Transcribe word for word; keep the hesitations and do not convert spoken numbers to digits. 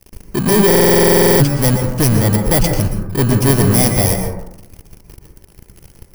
The movie represents a thing that is destined to be driven mad by it.